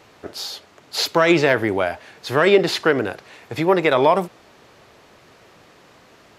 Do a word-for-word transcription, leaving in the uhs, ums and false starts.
It sprays everywhere. It's very indiscriminate. If you want to get a lot of